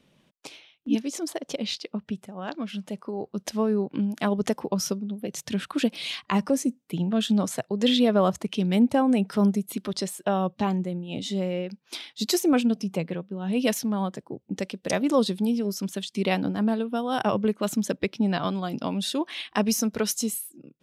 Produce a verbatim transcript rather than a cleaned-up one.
Ja by som sa ťa ešte opýtala, možno takú tvoju, alebo takú osobnú vec trošku, že ako si ty možno sa udržiavala v takej mentálnej kondícii počas uh, pandémie, že, že čo si možno ty tak robila, hej? Ja som mala takú, také pravidlo, že v nedeľu som sa vždy ráno namaľovala a obliekla som sa pekne na online omšu, aby som proste